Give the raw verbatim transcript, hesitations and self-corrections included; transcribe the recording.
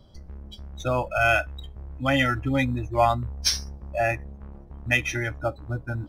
So uh, when you're doing this run, uh, make sure you've got the weapon